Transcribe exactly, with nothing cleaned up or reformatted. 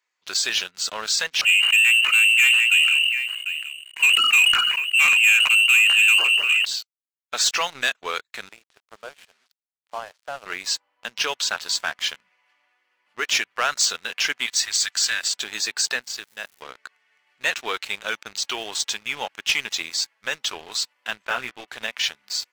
Decisions are essential. A strong network can lead to promotions, higher salaries, and job satisfaction. Richard Branson attributes his success to his extensive network. Networking opens doors to new opportunities, mentors, and valuable connections.